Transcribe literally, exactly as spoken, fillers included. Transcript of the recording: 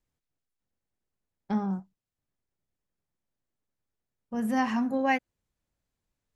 嗯，我在韩国外。